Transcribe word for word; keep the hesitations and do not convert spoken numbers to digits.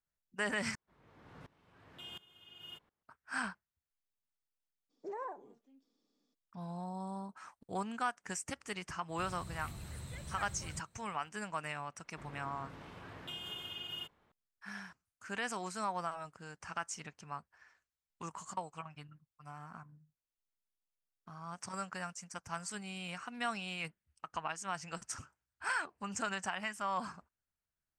네네. 어, 온갖 그 스태프들이 다 모여서 그냥 다 같이 작품을 만드는 거네요. 어떻게 보면. 그래서 우승하고 나면 그 다 같이 이렇게 막 울컥하고 그런 게 있는 거구나. 아, 저는 그냥 진짜 단순히 한 명이 아까 말씀하신 것처럼 운전을 잘 해서